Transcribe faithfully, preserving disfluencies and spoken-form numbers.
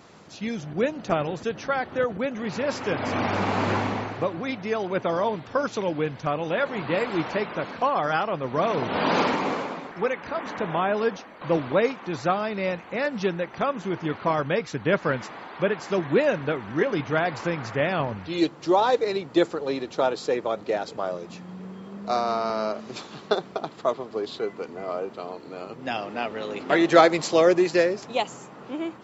use wind tunnels to track their wind resistance. But we deal with our own personal wind tunnel every day we take the car out on the road. When it comes to mileage, the weight, design, and engine that comes with your car makes a difference, but it's the wind that really drags things down. Do you drive any differently to try to save on gas mileage? Uh, I probably should, but no, I don't know. No, not really. Are you driving slower these days? Yes. Mm-hmm.